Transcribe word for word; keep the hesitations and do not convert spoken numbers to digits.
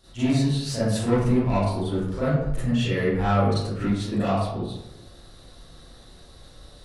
Jesus sends forth the apostles with plenipotentiary powers to preach the Gospels.